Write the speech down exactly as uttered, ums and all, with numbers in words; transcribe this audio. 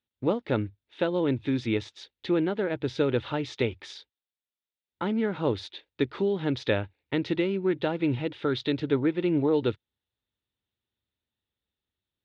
Welcome, fellow enthusiasts, to another episode of High Stakes. I'm your host, the Cool Hemsta, and today we're diving headfirst into the riveting world of